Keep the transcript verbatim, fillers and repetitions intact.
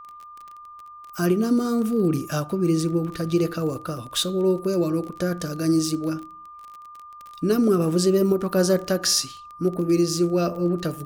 alina manvuuli akubirizibwa obutagireka waka okusobola okwewala okutaataaganyizibwa. Nammwe abavuzi b'emmotoka za takisi mukubirizibwa obutavuga